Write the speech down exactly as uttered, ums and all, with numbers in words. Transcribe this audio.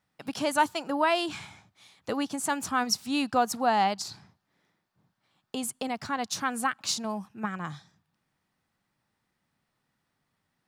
Because I think the way that we can sometimes view God's word is in a kind of transactional manner.